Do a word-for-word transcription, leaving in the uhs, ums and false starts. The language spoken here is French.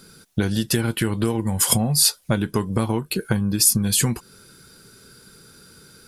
La littérature d'orgue en France, à l'époque baroque, a une destination